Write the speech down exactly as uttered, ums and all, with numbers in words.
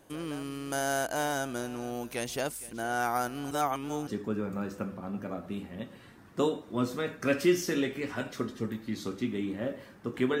को जो है ना स्तनपान कराती हैं तो उसमें क्रचेज से लेके हर छोटी छोटी चीज सोची गई है। तो केवल